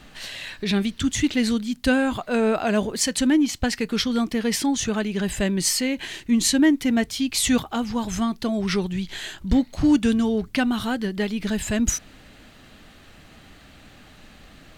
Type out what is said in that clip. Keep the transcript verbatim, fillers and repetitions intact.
J'invite tout de suite les auditeurs. Euh, alors, cette semaine, il se passe quelque chose d'intéressant sur Aligre F M. C'est une semaine thématique sur avoir vingt ans aujourd'hui. Beaucoup de nos camarades d'Aligre F M